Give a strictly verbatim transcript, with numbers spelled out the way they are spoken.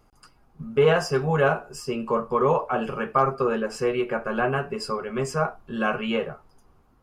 Bea Segura se incorporó al reparto de la serie catalana de sobremesa "La Riera".